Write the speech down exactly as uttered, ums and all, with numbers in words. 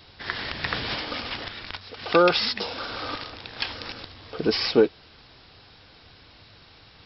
First, put a switch.